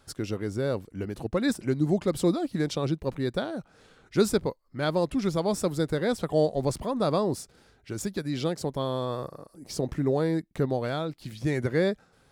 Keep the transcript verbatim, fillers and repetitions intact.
ce que je réserve le Métropolis, le nouveau Club Soda qui vient de changer de propriétaire. Je ne sais pas. Mais avant tout, je veux savoir si ça vous intéresse. Fait qu'on on va se prendre d'avance. Je sais qu'il y a des gens qui sont, en, qui sont plus loin que Montréal, qui viendraient.